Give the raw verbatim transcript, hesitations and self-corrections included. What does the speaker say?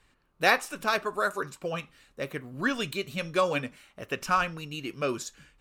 That's the type of reference point that could really get him going at the time we need it most.